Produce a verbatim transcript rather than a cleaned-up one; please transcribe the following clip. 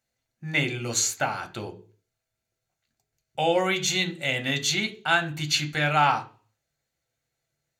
nello stato. Origin Energy anticiperà